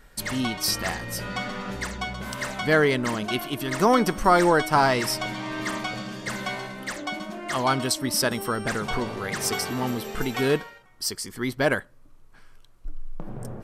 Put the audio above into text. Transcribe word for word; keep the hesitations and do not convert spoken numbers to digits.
speed stats. Very annoying. If, if you're going to prioritize... Oh, I'm just resetting for a better approval rate. sixty-one was pretty good. sixty-three is better.